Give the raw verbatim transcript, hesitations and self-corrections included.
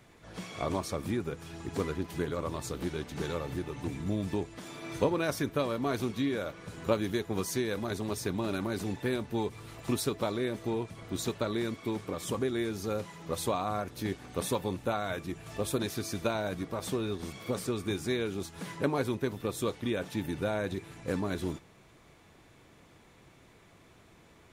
a nossa vida. E quando a gente melhora a nossa vida, a gente melhora a vida do mundo. Vamos nessa então, é mais um dia para viver com você, é mais uma semana, é mais um tempo para o seu talento, para o seu talento, para a sua beleza, para a sua arte, para a sua vontade, para a sua necessidade, para os seus desejos. É mais um tempo para a sua criatividade, é mais um